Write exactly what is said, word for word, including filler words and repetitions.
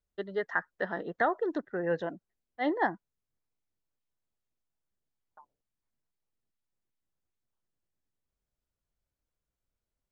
নিজে থাকতে হয়, এটাও কিন্তু প্রয়োজন, তাই না?